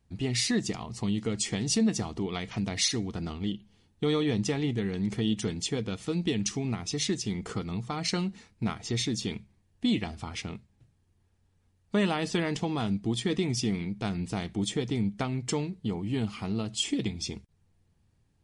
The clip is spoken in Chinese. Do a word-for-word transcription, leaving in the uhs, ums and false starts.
变视角，从一个全新的角度来看待事物的能力。拥有远见力的人可以准确地分辨出哪些事情可能发生，哪些事情必然发生。未来虽然充满不确定性，但在不确定当中又蕴含了确定性。